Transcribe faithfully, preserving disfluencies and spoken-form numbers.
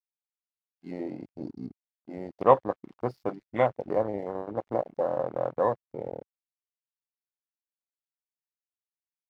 ي ي يضرب لك القصة دي في مقتل يعني يقول لك لأ ده ده دوّة